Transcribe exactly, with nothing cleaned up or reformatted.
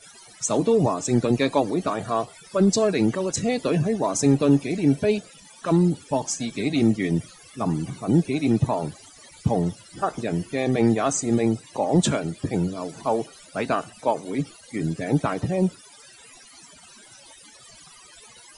首都華盛頓嘅國會大廈運載靈柩嘅車隊喺華盛頓紀念碑、金博士紀念園、林肯紀念堂同黑人嘅命也是命廣場停留後，抵達國會圓頂大廳。